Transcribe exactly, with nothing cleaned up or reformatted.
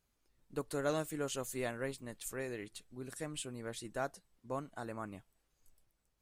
Doctorado en Filosofía en Rheinische Friedrich-Wilhelms-Universität, Bonn, Alemania.